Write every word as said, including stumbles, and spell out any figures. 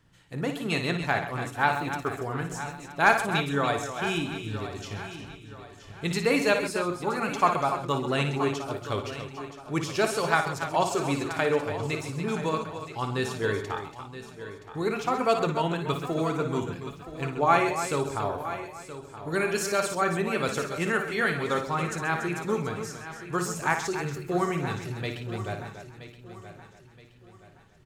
and making an impact on his athlete's performance, that's when he realized he needed to change. In today's episode, we're going to talk about the language of coaching, which just so happens to also be the title of Nick's new book on this very topic. We're going to talk about the moment before the movement and why it's so powerful. We're going to discuss why many of us are interfering with our clients' and athletes' movements versus actually informing them and making them better.